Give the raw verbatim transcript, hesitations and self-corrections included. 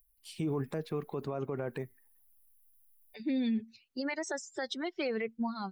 कि उल्टा चोर कोतवाल को डांटे। हम्म। ये मेरा सच सच में फेवरेट मुहावरा